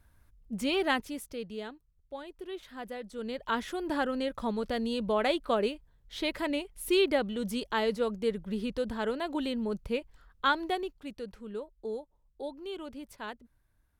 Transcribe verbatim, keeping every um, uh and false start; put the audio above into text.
যে রাঁচি স্টেডিয়াম পঁয়ত্রিশ হাজার জনের আসন ধারণের ক্ষমতা নিয়ে বড়াই করে, সেখানে সিডব্লিউজি আয়োজকদের গৃহীত ধারণাগুলির মধ্যে আমদানিকৃত ধুলো ও অগ্নিরোধী ছাদ।